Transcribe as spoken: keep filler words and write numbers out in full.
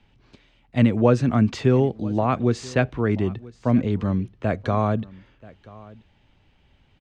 And it wasn't until Lot was separated from Abram that God